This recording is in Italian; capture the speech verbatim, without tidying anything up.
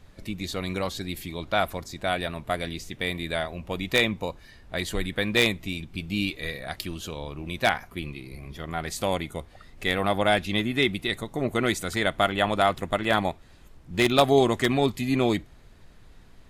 I partiti sono in grosse difficoltà, Forza Italia non paga gli stipendi da un po' di tempo ai suoi dipendenti, il P D eh, ha chiuso l'Unità, quindi un giornale storico che era una voragine di debiti. Ecco, comunque noi stasera parliamo d'altro, parliamo del lavoro che molti di noi